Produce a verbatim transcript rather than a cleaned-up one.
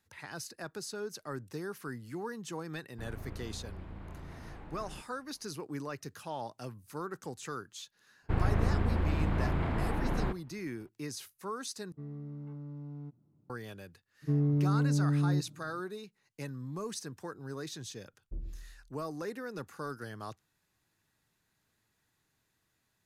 Past episodes are there for your enjoyment and edification. Well, Harvest is what we like to call a vertical church. By that we mean that everything we do is first and oriented. God is our highest priority and most important relationship. Well, later in the program, I'll